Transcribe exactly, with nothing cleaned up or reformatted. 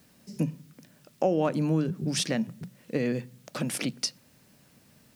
over imod Rusland øh, konflikt.